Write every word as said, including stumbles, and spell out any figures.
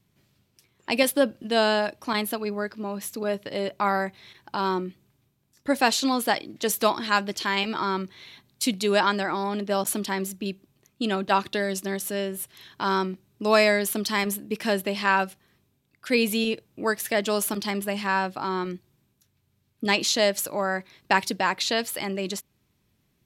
I guess the the clients that we work most with are um, professionals that just don't have the time um, to do it on their own. They'll sometimes be, you know, doctors, nurses, um, lawyers, sometimes because they have crazy work schedules. Sometimes they have um, night shifts or back-to-back shifts, and they just